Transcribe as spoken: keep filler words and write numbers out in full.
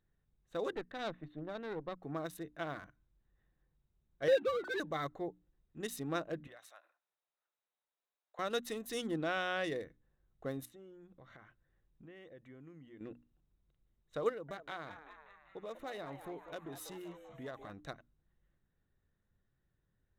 Sɛ wode kaa fi Sunya no reba Kumasi a, ɛyɛ dɔnhwere baako ne sima aduasa. Kwan no tenten nyinaa yɛ kwansin ɔha ne aduonu mmienu. Sɛ woreba a, wobɛfa Yamfo abesi Duakwanta.